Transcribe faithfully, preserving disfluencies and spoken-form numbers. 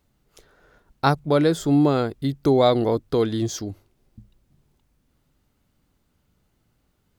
Akbole suma ito wa nggoto linsu.